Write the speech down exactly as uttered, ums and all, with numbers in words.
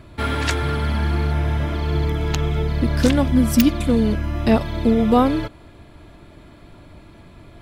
Wir können noch eine Siedlung erobern.